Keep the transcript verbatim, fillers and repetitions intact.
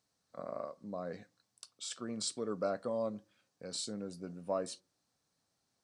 uh, my screen splitter back on as soon as the device